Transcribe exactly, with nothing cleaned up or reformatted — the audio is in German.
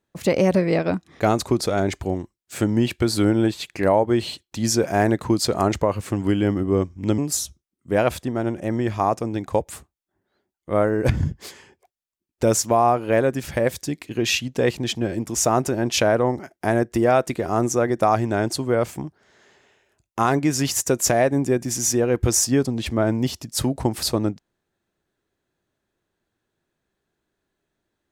auf der Erde wäre. Ganz kurzer Einsprung. Für mich persönlich glaube ich, diese eine kurze Ansprache von William über Nimmens werft ihm einen Emmy hart an den Kopf, weil das war relativ heftig, regietechnisch eine interessante Entscheidung, eine derartige Ansage da hineinzuwerfen. Angesichts der Zeit, in der diese Serie passiert, und ich meine nicht die Zukunft, sondern